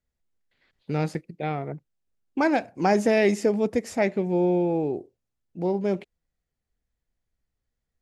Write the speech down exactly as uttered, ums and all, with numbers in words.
Nossa, que da hora. Mano, mas é isso, eu vou ter que sair, que eu vou. Vou meio